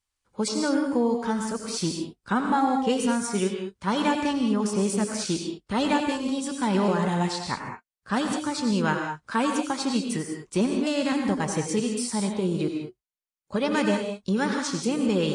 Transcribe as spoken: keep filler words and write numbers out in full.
星の運行を観測し、干満を計算する平天儀を製作し、平天儀使いを表した。貝塚市には、貝塚市立全米ランドが設立されている。これまで、岩橋全米